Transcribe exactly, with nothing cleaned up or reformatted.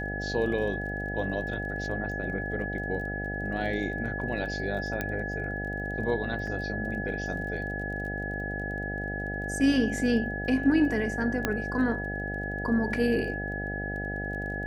solo con otras personas tal vez, pero tipo no hay, no es como la ciudad, ¿sabes? Debe ser supongo que una sensación muy interesante. Sí, sí, es muy interesante porque es como, como que